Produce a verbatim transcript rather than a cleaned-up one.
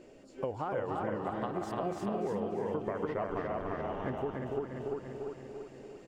Ohio is one of the hottest spots in the world for barbershop, and Courtney, Courtney, Courtney, Courtney.